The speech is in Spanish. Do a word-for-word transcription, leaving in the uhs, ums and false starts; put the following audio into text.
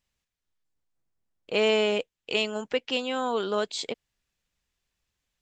eh, en un pequeño lodge